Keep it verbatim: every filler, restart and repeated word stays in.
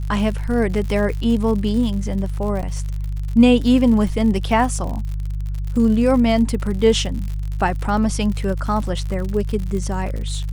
I have heard that there are evil beings in the forest, nay, even within the castle, who lure men to perdition by promising to accomplish their wicked desires.